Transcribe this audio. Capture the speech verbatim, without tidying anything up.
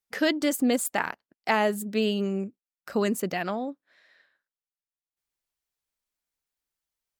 could dismiss that as being coincidental.